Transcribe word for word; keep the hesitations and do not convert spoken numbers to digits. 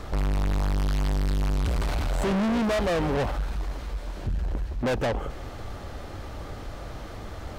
C'est minimum un mois. Mais attends.